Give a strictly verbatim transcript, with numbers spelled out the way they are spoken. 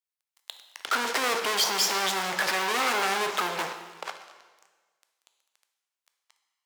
Крутые песни Снежная королева на ютубе.